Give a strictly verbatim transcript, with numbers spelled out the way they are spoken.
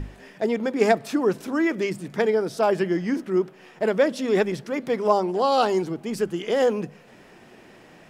And you'd maybe have two or three of these, depending on the size of your youth group. And eventually you have these great big long lines with these at the end.